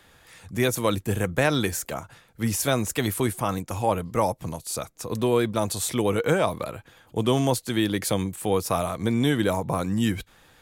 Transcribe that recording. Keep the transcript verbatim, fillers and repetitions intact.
dels vara lite rebelliska. Vi svenskar, vi får ju fan inte ha det bra på något sätt. Och då ibland så slår det över. Och då måste vi liksom få så här, men nu vill jag bara njuta.